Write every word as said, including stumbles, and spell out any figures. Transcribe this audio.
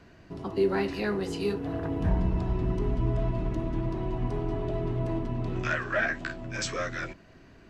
I'll be right here with you. Iraq, that's where I got